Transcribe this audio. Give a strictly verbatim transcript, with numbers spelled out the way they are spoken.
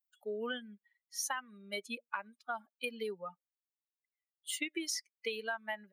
skolen sammen med de andre elever. Typisk deler man